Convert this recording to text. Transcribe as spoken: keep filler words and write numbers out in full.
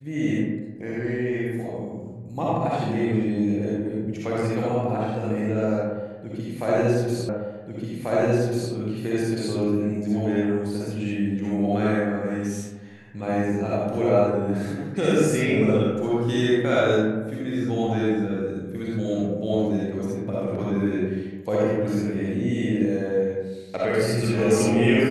Vi, ele, uma parte dele, eh, a gente pode dizer que é uma parte também da, do que que faz as pessoas, do que que faz as pessoas, do que fez as pessoas em desenvolver um senso de, de humor mais, mais, mais apurado, né? Sim, mano, porque, cara, filmes bons deles, eh, filmes bons, bons dele que você para pra poder ver, Ford versus Ferrari, é, Aperto o Cinturão,